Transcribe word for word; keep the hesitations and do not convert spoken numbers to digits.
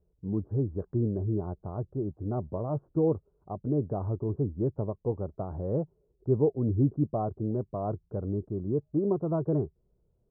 مجھے یقین نہیں آتا کہ اتنا بڑا اسٹور اپنے گاہکوں سے یہ توقع کرتا ہے کہ وہ انہی کی پارکنگ میں پارک کرنے کے لیے قیمت ادا کریں۔